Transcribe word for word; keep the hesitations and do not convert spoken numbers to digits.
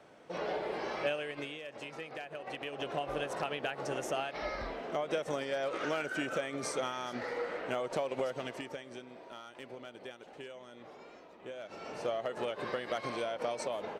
earlier in the year. Do you think that helped you build your confidence coming back into the side? Oh, definitely, yeah. Learned a few things. Um, you know, we're told to work on a few things and uh, implement it down at Peel, and yeah, so hopefully I can bring it back into the A F L side.